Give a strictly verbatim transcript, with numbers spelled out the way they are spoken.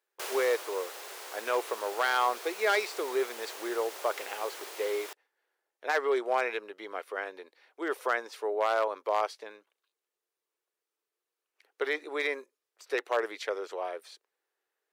with or I know from around. But, yeah, I used to live in this weird old fucking house with Dave. And I really wanted him to be my friend. And we were friends for a while in Boston. But it, we didn't stay part of each other's lives.